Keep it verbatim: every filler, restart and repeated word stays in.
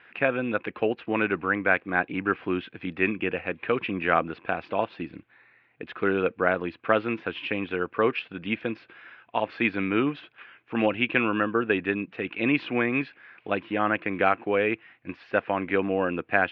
Kevin, that the Colts wanted to bring back Matt Eberflus if he didn't get a head coaching job this past offseason. It's clear that Bradley's presence has changed their approach to the defense offseason moves. From what he can remember, they didn't take any swings like Yannick Ngakoue and Stephon Gilmore in the past